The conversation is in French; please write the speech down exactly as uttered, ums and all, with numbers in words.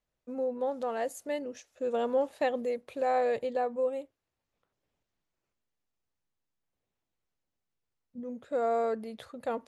moment dans la semaine où je peux vraiment faire des plats euh, élaborés. Donc, euh, des trucs un